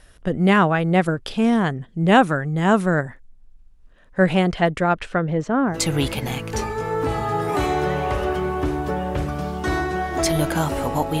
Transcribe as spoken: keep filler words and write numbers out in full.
But now I never can. Never, never. Her hand had dropped from his arm. To reconnect. To look up at what we